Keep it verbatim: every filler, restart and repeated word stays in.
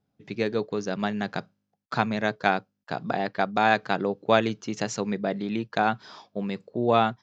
pigaga huko zamani na ka kamera ka kabaya kabaya ka low quality, sasa umebadilika, umekua